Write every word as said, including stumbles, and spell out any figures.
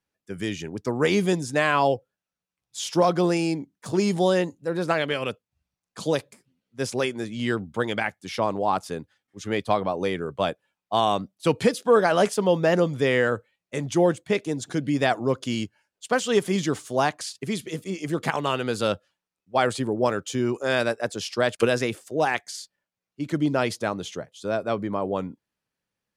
division. With the Ravens now struggling, Cleveland, they're just not going to be able to click this late in the year, bringing back Deshaun Watson, which we may talk about later. But um, so Pittsburgh, I like some momentum there, and George Pickens could be that rookie, especially if he's your flex. If he's if if you're counting on him as a wide receiver one or two, eh, that, that's a stretch. But as a flex, he could be nice down the stretch. So that, that would be my one